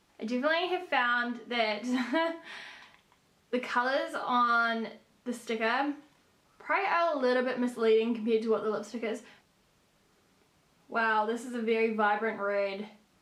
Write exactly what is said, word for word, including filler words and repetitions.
I definitely have found that the colours on the sticker probably are a little bit misleading compared to what the lipstick is. Wow, this is a very vibrant red.